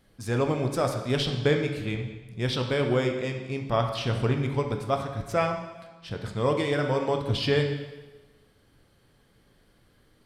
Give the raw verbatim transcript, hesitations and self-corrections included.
זה לא ממוצע, זאת אומרת, יש הרבה מקרים, יש הרבה אירועי אימפקט שיכולים לקרות בטווח הקצר, שהטכנולוגיה יהיה לה מאוד מאוד קשה